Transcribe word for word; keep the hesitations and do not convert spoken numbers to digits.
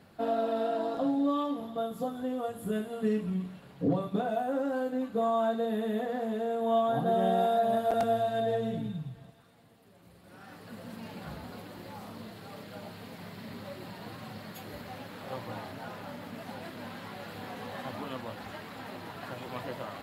اللهم صل وسلم وبارك عليه وعلى آله. Apa nak buat? Saya masih tak.